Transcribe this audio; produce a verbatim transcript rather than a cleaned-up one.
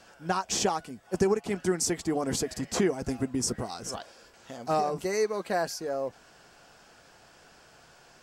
not shocking. If they would have came through in sixty-one or sixty-two, I think we'd be surprised. Right. Uh, Gabe Ocasio.